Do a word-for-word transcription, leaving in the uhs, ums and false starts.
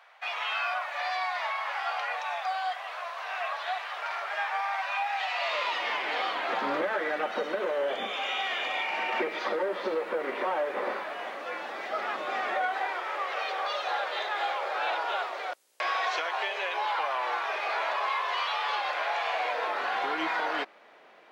Marion up the middle, gets close to the thirty-five. Second and twelve. thirty-four.